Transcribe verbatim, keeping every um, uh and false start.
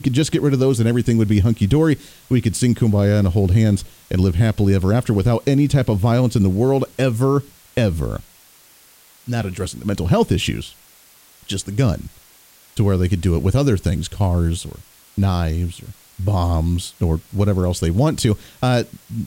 could just get rid of those and everything would be hunky-dory. We could sing Kumbaya and hold hands and live happily ever after without any type of violence in the world ever, ever. Not addressing the mental health issues, just the gun, to where they could do it with other things, cars or knives or bombs or whatever else they want to. Uh,